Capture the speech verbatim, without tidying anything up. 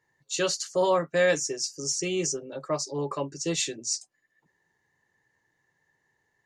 just four appearances for the season across all competitions.